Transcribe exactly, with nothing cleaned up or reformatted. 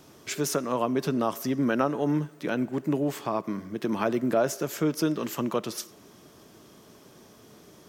Geschwister, in eurer Mitte nach sieben Männern um, die einen guten Ruf haben, mit dem Heiligen Geist erfüllt sind und von Gottes